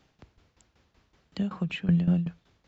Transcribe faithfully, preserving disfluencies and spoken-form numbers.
я хочу лялю